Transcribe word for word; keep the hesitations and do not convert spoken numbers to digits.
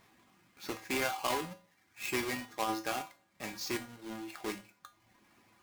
Sophia Hull, Shirin Fazda, and Sim Yi Hui.